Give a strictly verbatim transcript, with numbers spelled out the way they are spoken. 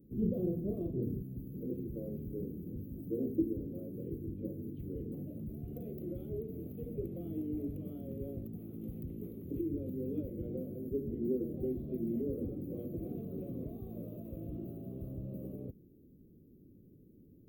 You got a problem. Mister Congressman, don't be on my leg and tell me it's raining. Thank you. I would dignify you by uh, peeing on your leg. I know it wouldn't be worth wasting the urine.